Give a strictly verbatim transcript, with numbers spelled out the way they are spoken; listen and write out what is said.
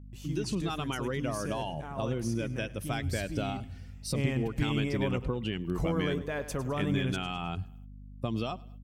this was not on my like radar said, at all. Alex, other than that, that the fact that uh, some people were commenting in a Pearl Jam group. Correlate I mean, that to running. And then uh, thumbs up.